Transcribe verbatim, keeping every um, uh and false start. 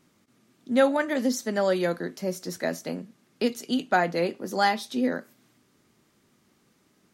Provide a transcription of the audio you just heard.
No wonder this vanilla yogurt tastes disgusting. Its eat-by date was last year.